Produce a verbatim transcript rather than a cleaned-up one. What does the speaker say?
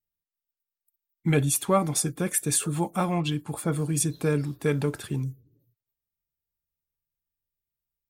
Mais l'histoire dans ces textes est souvent arrangée pour favoriser telle ou telle doctrine.